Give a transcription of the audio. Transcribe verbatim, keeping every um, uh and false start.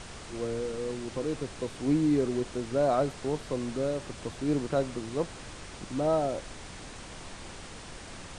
وطريقة التصوير وانت ازاي عايز توصل ده في التصوير بتاعك بالظبط مع